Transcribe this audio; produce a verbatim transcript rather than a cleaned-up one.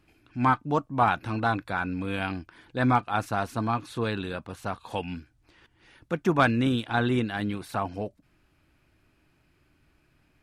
มักบทบาททางด้านการเมืองและมักอาสาสมัครช่วยเหลือประชาคมปัจจุบันนี้อาลีนอายุยี่สิบหก